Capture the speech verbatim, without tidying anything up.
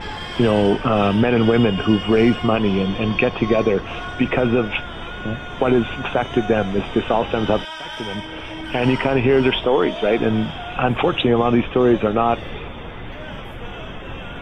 you know, uh, men and women who've raised money and, and get together because of what has affected them. This, this all stems up affected them. And you kind of hear their stories, right? And unfortunately, a lot of these stories are not